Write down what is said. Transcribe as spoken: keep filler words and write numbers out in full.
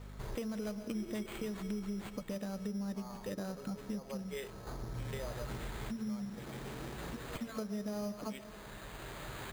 से मतलब infectious disease वगैरह, बीमारी वगैरह काफी होती है वगैरह।